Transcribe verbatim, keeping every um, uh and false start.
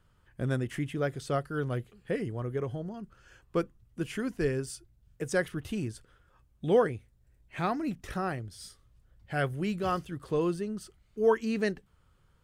And then they treat you like a sucker and like, hey, you want to get a home loan? But the truth is, it's expertise. Lori, how many times have we gone through closings or even